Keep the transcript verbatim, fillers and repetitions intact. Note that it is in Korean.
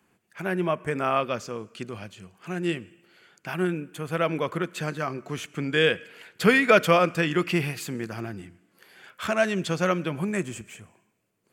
하나님 앞에 나아가서 기도하죠. 하나님, 나는 저 사람과 그렇지 하지 않고 싶은데 저희가 저한테 이렇게 했습니다. 하나님, 하나님 저 사람 좀 혼내주십시오.